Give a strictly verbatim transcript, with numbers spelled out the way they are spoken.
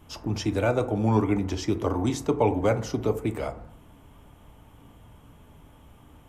És considerada com una organització terrorista pel govern sud-africà.